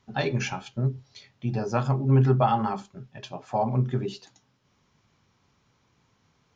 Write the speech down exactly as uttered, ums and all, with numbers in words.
Eigenschaften, die der Sache unmittelbar anhaften, etwa Form und Gewicht.